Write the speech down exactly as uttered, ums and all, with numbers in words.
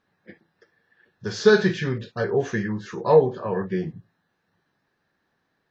The certitude I offer you throughout our game.